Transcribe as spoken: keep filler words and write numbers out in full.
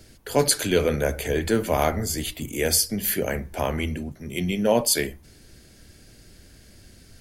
Trotz klirrender Kälte wagen sich die ersten für ein paar Minuten in die Nordsee.